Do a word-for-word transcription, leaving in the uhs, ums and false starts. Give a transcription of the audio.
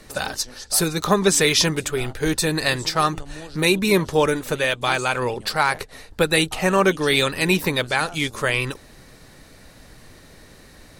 that. So the conversation between Putin and Trump may be important for their bilateral track, but they cannot agree on anything about Ukraine